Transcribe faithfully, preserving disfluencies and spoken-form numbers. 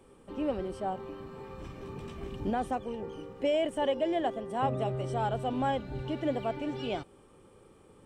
किवें वञूं शहर ना साकू पैर सारे गले लथन झाग झागते शहर असां मां कितने दफ़ा तिलकियां